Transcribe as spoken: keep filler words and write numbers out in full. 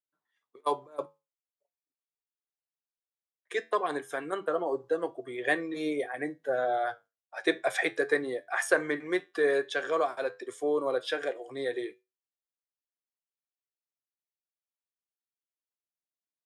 ويقعد بقى أكيد طبعًا الفنان طالما قدّامك وبيغني يعني أنت هتبقى في حتّة تانية، أحسن من مية تشغّله على التليفون والّا تشغّل أغنية ليه.